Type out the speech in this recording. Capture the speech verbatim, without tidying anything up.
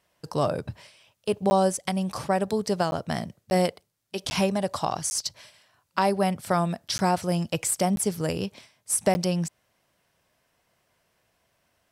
the globe. It was an incredible development, but it came at a cost. I went from traveling extensively, spending